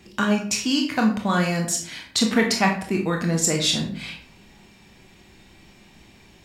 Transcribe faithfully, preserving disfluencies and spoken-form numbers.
I T compliance to protect the organization.